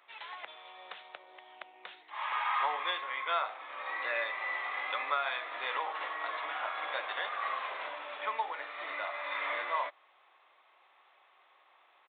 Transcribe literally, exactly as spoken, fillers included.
어, 오늘 저희가 이제 연말 무대로 아침부터 아침까지를 편곡을 했습니다. 그래서